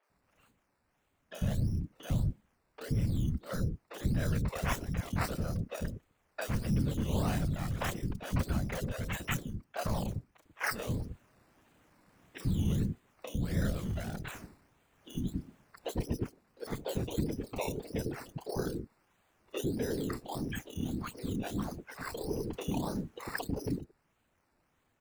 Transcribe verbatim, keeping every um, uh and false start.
and you know, bringing or getting their request and account set up. But as an individual, I have not received, I did not get that attention at all. So, if you were aware of that, I think it's especially difficult to get the support if there is one team and that absolutely are possibly